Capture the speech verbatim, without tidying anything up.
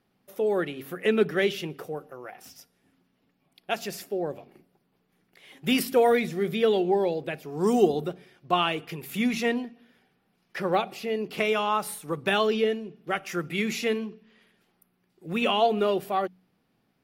authority for immigration court arrests. That's just four of them. These stories reveal a world that's ruled by confusion, corruption, chaos, rebellion, retribution. We all know far